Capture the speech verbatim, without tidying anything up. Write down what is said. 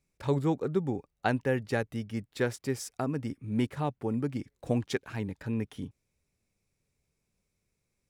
ꯊꯧꯗꯣꯛ ꯑꯗꯨꯕꯨ ꯑꯟꯇꯔꯖꯥꯇꯤꯒꯤ ꯖꯁꯇꯤꯁ ꯑꯃꯗꯤ ꯃꯤꯈꯥ ꯄꯣꯟꯕꯒꯤ ꯈꯣꯡꯆꯠ ꯍꯥꯏꯅ ꯈꯪꯅꯈꯤ꯫